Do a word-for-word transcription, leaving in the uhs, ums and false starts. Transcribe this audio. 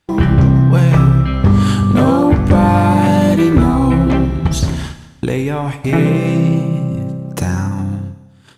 Nobody knows. Lay your head down.